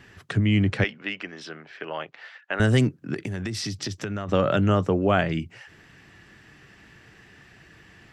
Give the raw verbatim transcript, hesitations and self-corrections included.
communicate veganism, if you like. And I think that, you know, this is just another another way